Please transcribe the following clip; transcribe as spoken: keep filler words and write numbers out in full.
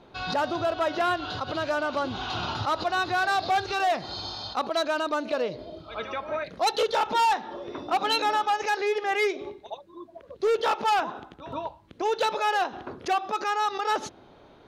जादूगर भाईजान अपना गाना बंद, अपना गाना बंद करे, अपना गाना बंद करे। ओ तू चुप, अपना गाना बंद कर। लीड मेरी, तू चुप, तू चुप कर, चुप कर मरस।